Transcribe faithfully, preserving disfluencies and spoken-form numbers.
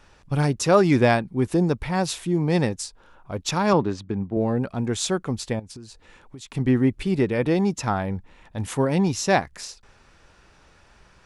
But I tell you that within the past few minutes, a child has been born under circumstances which can be repeated at any time and for any sex.